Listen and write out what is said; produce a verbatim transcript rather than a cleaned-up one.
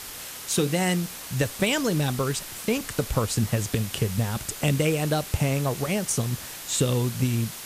So then the family members think the person has been kidnapped, and they end up paying a ransom so the